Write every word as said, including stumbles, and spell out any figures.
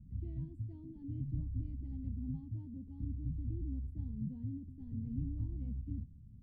Shahraj town अमीर चौक में cylinder धमाका, दुकान को शदीद नुकसान, जानी नुकसान नहीं हुआ। रेस्क्यू